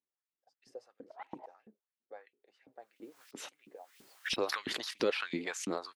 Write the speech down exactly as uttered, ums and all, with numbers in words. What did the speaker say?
Ist das aber nicht illegal? Weil ich habe ein gelesen, das ist illegal. Ich habe das, glaube ich, nicht in Deutschland gegessen. Also